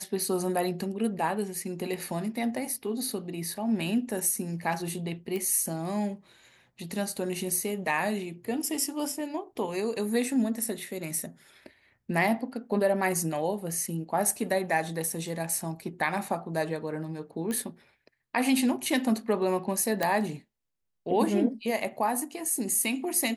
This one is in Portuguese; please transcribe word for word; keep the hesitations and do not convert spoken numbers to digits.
as pessoas andarem tão grudadas assim no telefone, tem até estudos sobre isso. Aumenta, assim, casos de depressão, de transtornos de ansiedade. Porque eu não sei se você notou, eu, eu vejo muito essa diferença. Na época, quando eu era mais nova, assim, quase que da idade dessa geração que tá na faculdade agora no meu curso, a gente não tinha tanto problema com ansiedade. Hoje em Uhum. dia é quase que assim, cem por cento